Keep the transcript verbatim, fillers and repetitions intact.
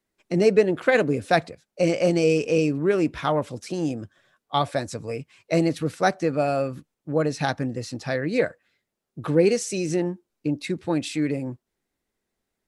And they've been incredibly effective and, and a, a really powerful team offensively. And it's reflective of what has happened this entire year. Greatest season in two-point shooting